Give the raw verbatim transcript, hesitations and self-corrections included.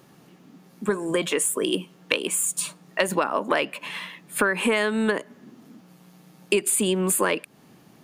religiously based as well. Like, for him, it seems like